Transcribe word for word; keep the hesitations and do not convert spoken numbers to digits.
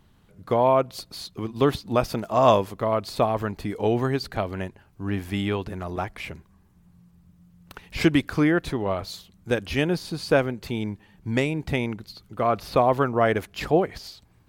God's lesson of God's sovereignty over his covenant revealed in election. It should be clear to us that Genesis seventeen maintains God's sovereign right of choice